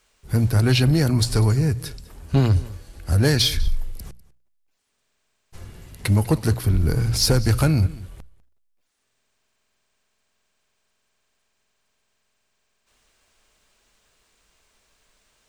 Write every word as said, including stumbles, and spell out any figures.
فهمت؟ على جميع المستويات. مم. علاش؟ كما قلت لك في سابقا